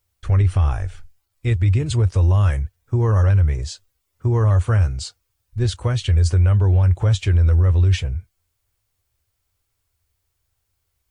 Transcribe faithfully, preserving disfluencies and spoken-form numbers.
twenty-five. It begins with the line, "Who are our enemies? Who are our friends?" This question is the number one question in the revolution.